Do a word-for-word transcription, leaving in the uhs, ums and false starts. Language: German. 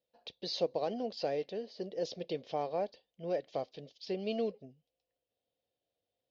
Bis zur Brandungsseite sind es mit dem Fahrrad nur etwa fünfzehn Minuten.